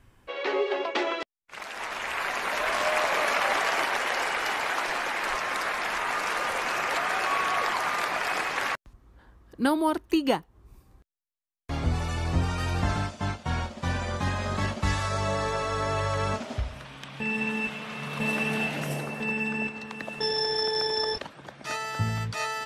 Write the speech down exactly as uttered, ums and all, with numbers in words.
Nomor tiga.